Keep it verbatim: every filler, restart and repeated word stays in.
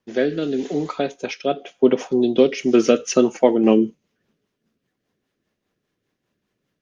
In Wäldern im Umkreis der Stadt wurde von den deutschen Besatzern vorgenommen.